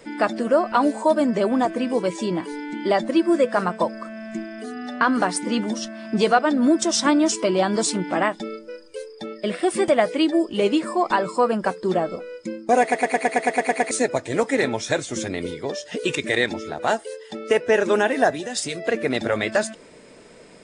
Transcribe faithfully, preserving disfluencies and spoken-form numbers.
capturó a un joven de una tribu vecina, la tribu de Kamakok. Ambas tribus llevaban muchos años peleando sin parar. El jefe de la tribu le dijo al joven capturado: para que sepa que no queremos ser sus enemigos y que queremos la paz, te perdonaré la vida siempre que me prometas